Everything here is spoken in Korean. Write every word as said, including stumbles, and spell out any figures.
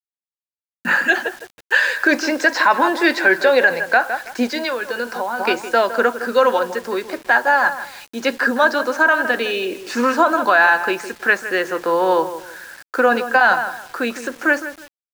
그 진짜 자본주의 절정이라니까. 디즈니 월드는 더하게 있어. 그러, 그거를 먼저 도입했다가 이제 그마저도 사람들이 줄을 서는 거야. 그 익스프레스에서도. 그러니까 그 익스프레스